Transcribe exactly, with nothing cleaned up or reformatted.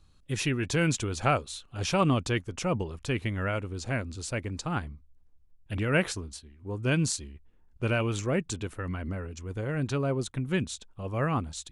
If she returns to his house, I shall not take the trouble of taking her out of his hands a second time, and your Excellency will then see that I was right to defer my marriage with her until I was convinced of her honesty.